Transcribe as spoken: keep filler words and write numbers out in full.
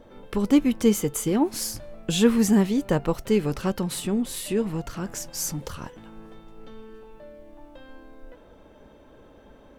Pour débuter cette séance, je vous invite à porter votre attention sur votre axe central.